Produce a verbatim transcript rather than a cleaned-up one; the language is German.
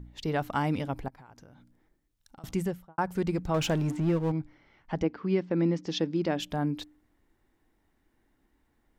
steht auf einem ihrer Plakate. Auf diese fragwürdige Pauschalisierung hat der queer-feministische Widerstand